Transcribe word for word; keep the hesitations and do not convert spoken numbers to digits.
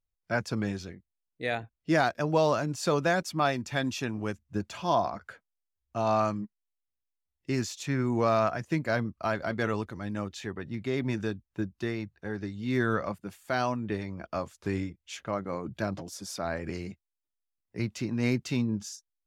That's amazing. Yeah. Yeah. And well, and so that's my intention with the talk, um, is to, uh, I think I'm, I, I better look at my notes here, but you gave me the, the date or the year of the founding of the Chicago Dental Society, eighteen, eighteen